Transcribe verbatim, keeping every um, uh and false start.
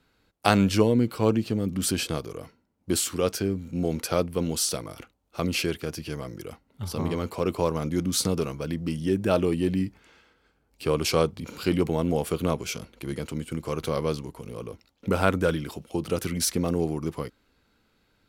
انجام کاری که من دوستش ندارم به صورت ممتد و مستمر. همین شرکتی که من میرم مثلا میگه من کار کارمندی رو دوست ندارم، ولی به یه دلایلی که حالا شاید خیلی با من موافق نباشن که بگن تو میتونی کارتو عوض بکنی، حالا به هر دلیلی خب قدرت ریسک منو آورده پایین.